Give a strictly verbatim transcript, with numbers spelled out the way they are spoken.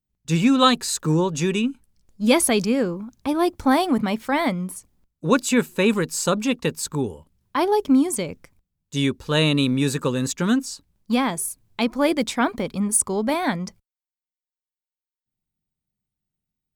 Do you like school, Judy? Yes, I do. I like playing with my friends. What's your favorite subject at school? I like music. Do you play any musical instruments? Yes, I play the trumpet in the school band.